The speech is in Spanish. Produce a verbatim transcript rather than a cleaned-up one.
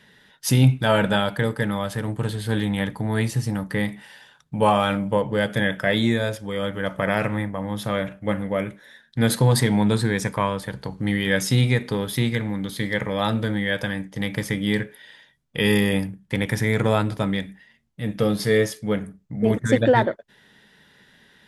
Sí, la verdad creo que no va a ser un proceso lineal como dice, sino que va- va- voy a tener caídas, voy a volver a pararme, vamos a ver. Bueno, igual no es como si el mundo se hubiese acabado, ¿cierto? Mi vida sigue, todo sigue, el mundo sigue rodando y mi vida también tiene que seguir, eh, tiene que seguir rodando también. Entonces, bueno, Sí, muchas sí, gracias. claro.